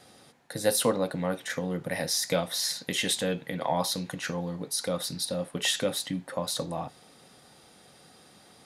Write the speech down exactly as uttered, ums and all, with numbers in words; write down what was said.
because that's sort of like a Mario controller, but it has scuffs. It's just a, an awesome controller with scuffs and stuff, which scuffs do cost a lot.